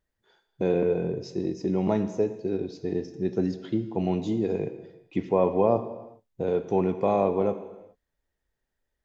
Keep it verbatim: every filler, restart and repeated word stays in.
Euh, c'est, c'est le mindset, euh, c'est c'est l'état d'esprit, comme on dit, euh, qu'il faut avoir euh, pour ne pas, voilà,